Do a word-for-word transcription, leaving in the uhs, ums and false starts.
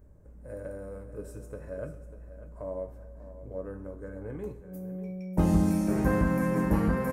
And this is the head of Water Nougat Enemy.